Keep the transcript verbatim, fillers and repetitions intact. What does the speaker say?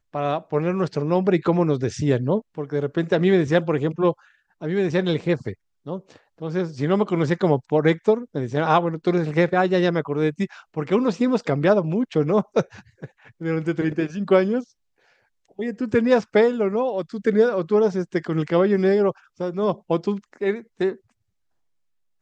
para poner nuestro nombre y cómo nos decían, ¿no? Porque de repente a mí me decían, por ejemplo, a mí me decían el jefe, ¿no? Entonces, si no me conocía como por Héctor, me decían, ah, bueno, tú eres el jefe, ah, ya, ya me acordé de ti, porque aún sí hemos cambiado mucho, ¿no? Durante treinta y cinco años. Oye, tú tenías pelo, ¿no? O tú tenías, o tú eras este con el caballo negro, o sea, no, o tú, eh, te-